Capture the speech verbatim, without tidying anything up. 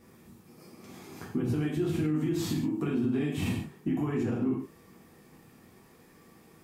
Meu excelentíssimo senhor vice-presidente e corregedor